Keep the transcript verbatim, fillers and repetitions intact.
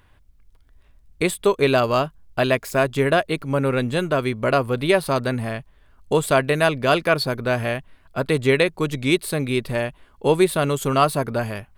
ਇਸ ਤੋਂ ਇਲਾਵਾ ਅਲੈਕਸਾ ਜਿਹੜਾ ਇੱਕ ਮਨੋਰੰਜਨ ਦਾ ਵੀ ਬੜਾ ਵਧੀਆ ਸਾਧਨ ਹੈ, ਉਹ ਸਾਡੇ ਨਾਲ ਗੱਲ ਕਰ ਸਕਦਾ ਹੈ ਅਤੇ ਜਿਹੜੇ ਕੁਝ ਗੀਤ ਸੰਗੀਤ ਹੈ ਉਹ ਵੀ ਸਾਨੂੰ ਸੁਣਾ ਸਕਦਾ ਹੈ।